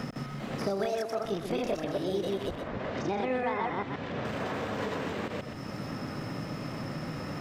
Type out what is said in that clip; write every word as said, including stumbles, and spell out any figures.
So we're fucking fifty. Never arrive.